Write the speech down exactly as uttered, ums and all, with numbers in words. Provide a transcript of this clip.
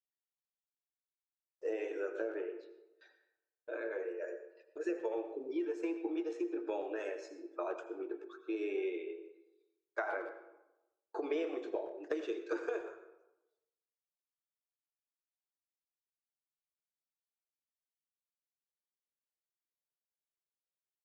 É, exatamente. Ai, ai. Mas é bom, comida, sem, comida é sempre bom, né? Assim, falar de comida, porque, cara, comer é muito bom, não tem jeito.